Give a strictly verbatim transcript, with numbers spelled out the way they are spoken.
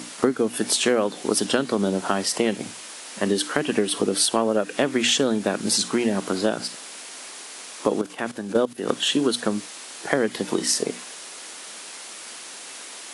Virgo Fitzgerald was a gentleman of high standing, and his creditors would have swallowed up every shilling that Missus Greenow possessed. But with Captain Bellfield she was comparatively safe.